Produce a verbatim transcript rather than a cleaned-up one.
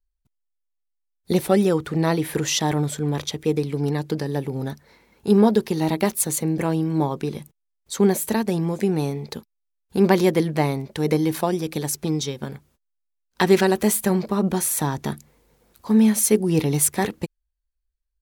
Le foglie autunnali frusciarono sul marciapiede illuminato dalla luna, in modo che la ragazza sembrò immobile, su una strada in movimento, in balia del vento e delle foglie che la spingevano. Aveva la testa un po' abbassata, come a seguire le scarpe